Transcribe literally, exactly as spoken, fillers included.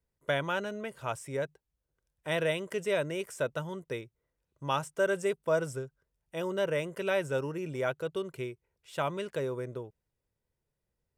पैमाननि में ख़ासियत ऐं रैंक जे अनेक सतहुनि ते मास्तर जे फ़र्ज़ ऐं उन रैंक लाइ ज़रूरी लियाक़तुनि खे शामिल कयो वेंदो।